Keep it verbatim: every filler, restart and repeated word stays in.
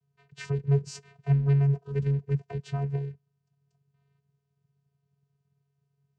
Treatments and women living with H I V.